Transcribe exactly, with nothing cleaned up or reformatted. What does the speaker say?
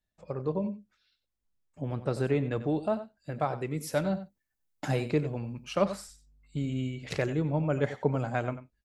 في أرضهم ومنتظرين نبوءة إن بعد مئة سنة هيجي لهم شخص يخليهم هم اللي يحكموا العالم.